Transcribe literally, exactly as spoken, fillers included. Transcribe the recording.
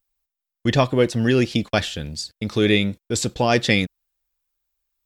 We talk about some really key questions, including the supply chain.